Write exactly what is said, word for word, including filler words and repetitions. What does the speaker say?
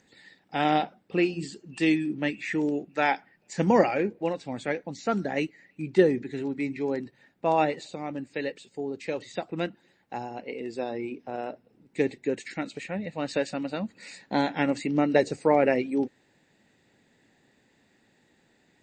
Uh, please do make sure that tomorrow, well not tomorrow, sorry, on Sunday you do, because we'll be joined by Simon Phillips for the Chelsea Supplement. Uh, it is a uh, good, good transfer show, if I say so myself. Uh, and obviously Monday to Friday you'll